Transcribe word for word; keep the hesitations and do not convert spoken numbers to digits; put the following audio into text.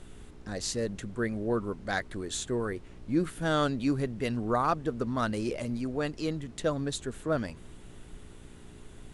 I said to bring Wardrop back to his story. "You found you had been robbed of the money and you went in to tell Mister Fleming."